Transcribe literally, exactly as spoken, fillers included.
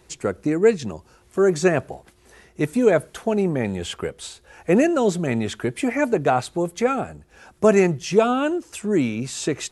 reconstruct the original. For example, if you have twenty manuscripts, and in those manuscripts you have the Gospel of John, but in John three sixteen,